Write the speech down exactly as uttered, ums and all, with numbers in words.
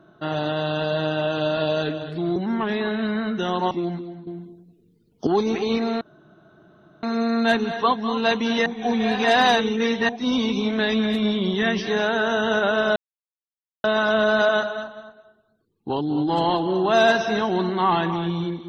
حاجهم عند ربكم قل إن الفضل بيد الله يؤتيه من يشاء والله واسع عليم.